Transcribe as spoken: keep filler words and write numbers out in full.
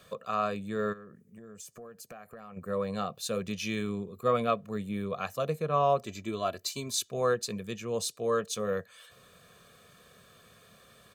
uh, your your sports background growing up. So did you, growing up, were you athletic at all? Did you do a lot of team sports, individual sports, or